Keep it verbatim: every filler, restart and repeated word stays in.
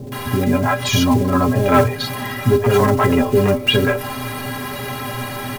millonats o cronometrades, de forma que el temps